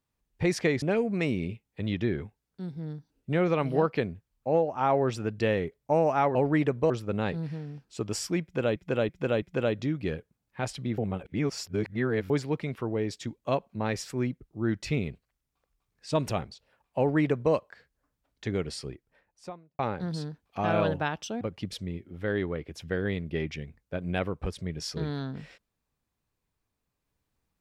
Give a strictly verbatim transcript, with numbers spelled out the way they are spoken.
Pacecase, know me, and you do. Mm-hmm. You know that I'm yep. working all hours of the day, all hours. I'll read a book of the night. Mm-hmm. So the sleep that I that I that I that I do get has to be full. The gear. I'm always looking for ways to up my sleep routine. Sometimes I'll read a book to go to sleep. Sometimes mm-hmm. I'll, The Bachelor, but keeps me very awake. It's very engaging. That never puts me to sleep. Mm.